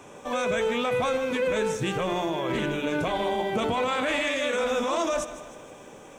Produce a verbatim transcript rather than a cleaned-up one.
Avec la femme du président, il est temps de prendre la ville.